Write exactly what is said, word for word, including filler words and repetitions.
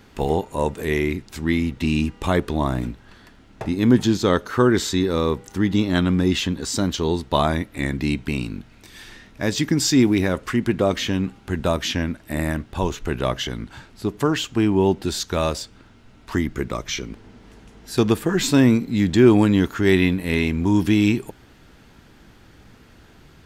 of a three D pipeline. The images are courtesy of three D Animation Essentials by Andy Bean. As you can see, we have pre-production, production, and post-production. So first we will discuss pre-production. So the first thing you do when you're creating a movie